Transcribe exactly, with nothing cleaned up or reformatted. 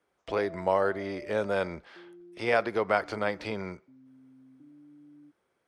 played Marty, and then he had to go back to nineteen